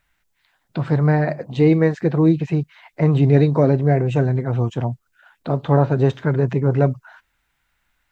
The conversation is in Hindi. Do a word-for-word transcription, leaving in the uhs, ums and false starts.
तो फिर मैं जेई मेंस के थ्रू ही किसी इंजीनियरिंग कॉलेज में एडमिशन लेने का सोच रहा हूँ. तो आप थोड़ा सजेस्ट कर देते कि मतलब